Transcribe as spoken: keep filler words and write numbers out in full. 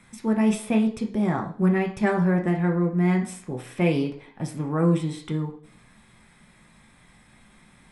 It's what I say to Belle when I tell her that her romance will fade as the roses do.